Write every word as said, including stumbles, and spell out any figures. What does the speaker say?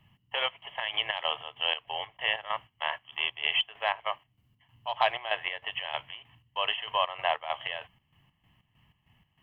ترافیک سنگین در آزادراه قم تهران محدوده بهشت زهرا. آخرین وضعیت جوی: بارش باران در برخی از